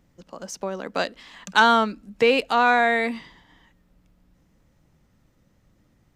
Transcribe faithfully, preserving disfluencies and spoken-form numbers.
a spoiler, but um, they are